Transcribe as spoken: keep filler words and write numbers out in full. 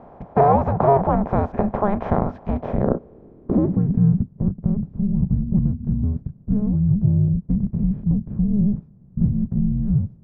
Bells and conferences and trade shows each year. Conferences are absolutely one of the most valuable educational tools that you can use